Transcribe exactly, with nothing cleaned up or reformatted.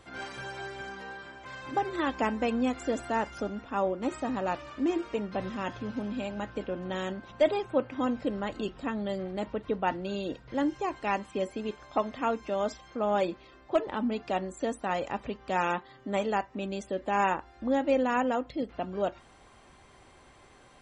ปัญหาการแบ่งแยกเชื้อชาติชนเผ่าในสหรัฐแม้นเป็นปัญหาที่รุนแรงมาแต่ดนนานแต่ได้ฟดฮ้อนขึ้นมาอีกครั้งหนึ่งในปัจจุบันนี้หลังจากการเสียชีวิตของท้าวจอร์จฟลอยด์คนอเมริกันเชื้อสายแอฟริกาในรัฐมินนิโซตาเมื่อเวลาเราถูกตำรวจ